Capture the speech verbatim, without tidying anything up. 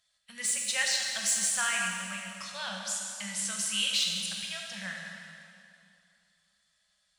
and the suggestion of society in the way of clubs and associations appealed to her.